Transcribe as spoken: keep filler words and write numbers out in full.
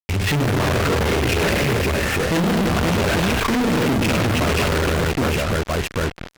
Vice President.